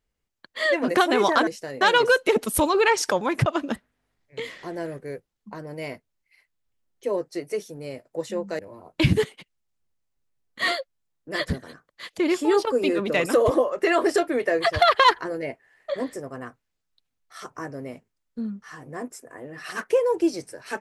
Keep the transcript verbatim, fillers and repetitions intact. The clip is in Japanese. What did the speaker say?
でもね、それじゃないしたね。アナログって言うとそのぐらいしか思い浮かばない。うん、アナログ。あのね、今日ぜひね、ご紹介のは、なんていうのかな。テレフォンショッピングみたいな。そう、テレフォンショッピングみたいな。あのね、なんていうのかな。は、あのね、うん、はなんつうの、あれ、刷毛の技術、刷